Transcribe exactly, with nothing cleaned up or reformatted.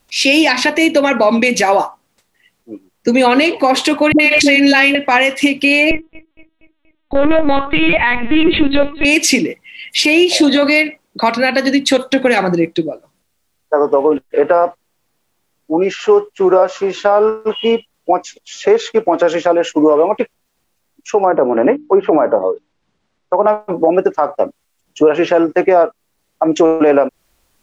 সেই আশাতেই তোমার বম্বে যাওয়া। তুমি অনেক কষ্ট করে ট্রেন লাইনের পারে থেকে কোনো মতে একদিন সুযোগ পেয়েছিলে, সেই সুযোগের ঘটনাটা যদি ছোট্ট করে আমাদের একটু বলো। দেখো তখন এটা উনিশশো চুরাশি সাল কি শেষ কি পঁচাশি সালে শুরু হবে, আমার ঠিক সময়টা মনে নেই, ওই সময়টা হবে। তখন আমি বম্বেতে থাকতাম, চুরাশি সাল থেকে আর আমি চলে এলাম